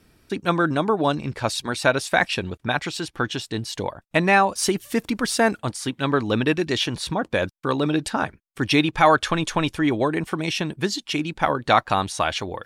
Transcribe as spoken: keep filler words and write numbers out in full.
Sleep Number number one in customer satisfaction with mattresses purchased in-store. And now, save fifty percent on Sleep Number limited edition smart beds for a limited time. For J D Power twenty twenty-three award information, visit j d power dot com slash awards.